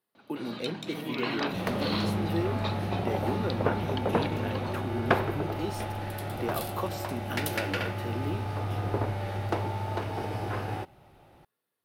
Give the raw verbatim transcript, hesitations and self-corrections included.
Und nun endlich wieder den Chinesen will, der junge Mann hingegen ein Tunichtgut ist, der auf Kosten anderer Leute lebt?